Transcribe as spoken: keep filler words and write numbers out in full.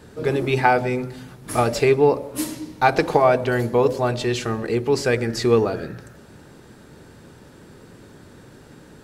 We're going to be having a table at the Quad during both lunches from April second to eleventh.